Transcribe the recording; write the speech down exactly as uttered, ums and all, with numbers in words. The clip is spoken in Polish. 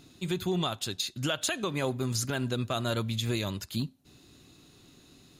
I wytłumaczyć, dlaczego miałbym względem pana robić wyjątki?